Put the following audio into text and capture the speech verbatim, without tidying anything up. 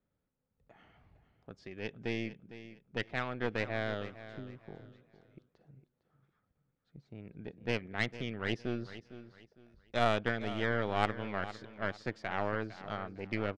let's see, they, they, they, their calendar, they have two, four, six, eight, ten, sixteen, they have nineteen races uh, during the year. A lot of them are, are six hours. Um, they do have